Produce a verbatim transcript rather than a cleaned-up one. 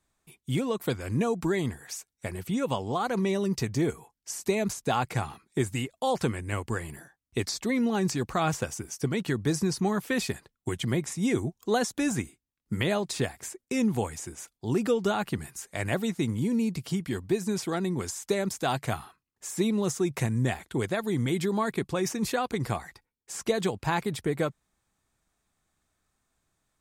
You look for the no-brainers. And if you have a lot of mailing to do, Stamps dot com is the ultimate no-brainer. It streamlines your processes to make your business more efficient, which makes you less busy. Mail checks, invoices, legal documents, and everything you need to keep your business running with Stamps dot com. Seamlessly connect with every major marketplace and shopping cart. Schedule package pickup.